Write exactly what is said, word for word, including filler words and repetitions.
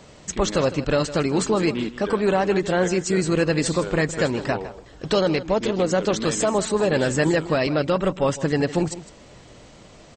Ispoštovati preostali uslovi kako bi uradili tranziciju iz ureda visokog predstavnika. To nam je potrebno zato što samo suverena zemlja koja ima dobro postavljene funkcije